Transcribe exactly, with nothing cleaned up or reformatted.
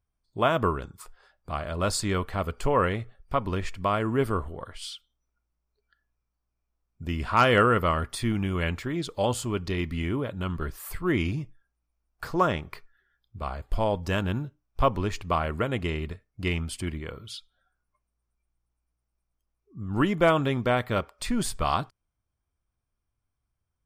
Labyrinth by Alessio Cavatore, published by Riverhorse. The higher of our two new entries, also a debut at number three, Clank by Paul Dennen, published by Renegade Game Studios. Rebounding back up two spots,